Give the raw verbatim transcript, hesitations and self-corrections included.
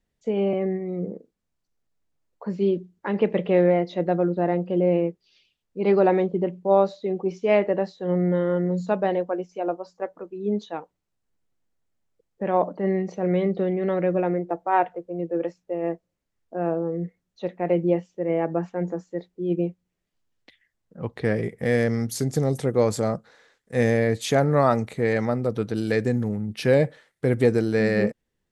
Se, mh, così, anche perché eh, c'è da valutare anche le- i regolamenti del posto in cui siete. Adesso non, non so bene quale sia la vostra provincia, però tendenzialmente ognuno ha un regolamento a parte, quindi dovreste ehm, cercare di essere abbastanza assertivi. Ok, ehm, senti un'altra cosa, eh, ci hanno anche mandato delle denunce per via delle Mhm.